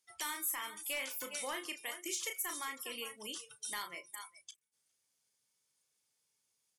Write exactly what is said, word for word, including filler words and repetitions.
कप्तान सैम केर फुटबॉल के प्रतिष्ठित सम्मान के लिए हुई नामित।